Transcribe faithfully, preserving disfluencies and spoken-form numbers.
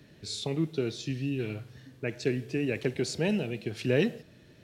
Sans doute suivi l'actualité il y a quelques semaines avec Philae.